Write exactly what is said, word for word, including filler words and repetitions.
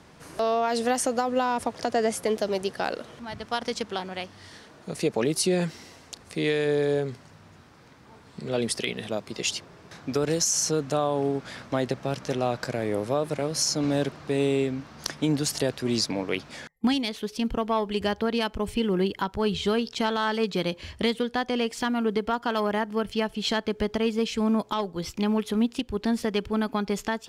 Aș vrea să dau la facultatea de asistentă medicală. Mai departe, ce planuri ai? Fie poliție, fie la limbi străine, la Pitești. Doresc să dau mai departe la Craiova, vreau să merg pe industria turismului. Mâine susțin proba obligatorie a profilului, apoi joi cea la alegere. Rezultatele examenului de bacalaureat vor fi afișate pe treizeci și unu august, nemulțumiții putând să depună contestații